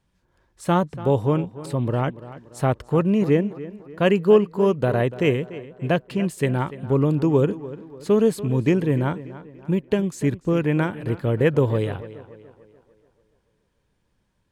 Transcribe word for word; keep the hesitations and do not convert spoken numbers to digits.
ᱥᱟᱛᱵᱟᱦᱚᱱ ᱥᱚᱢᱨᱟᱴ ᱥᱟᱛᱠᱚᱨᱱᱤ ᱨᱮᱱ ᱠᱟᱹᱨᱤᱜᱚᱞ ᱠᱚ ᱫᱟᱨᱟᱭ ᱛᱮ ᱫᱟᱠᱠᱷᱤᱱ ᱥᱮᱱᱟᱜ ᱵᱚᱞᱚᱱ ᱫᱩᱣᱟᱹᱨ ᱥᱚᱨᱮᱥ ᱢᱩᱫᱤᱞ ᱨᱮᱱᱟᱜ ᱢᱤᱫᱴᱟᱝ ᱥᱤᱨᱯᱟᱹ ᱨᱮᱱᱟᱜ ᱨᱮᱠᱚᱨᱰ ᱮ ᱫᱚᱦᱚᱭᱟ ᱾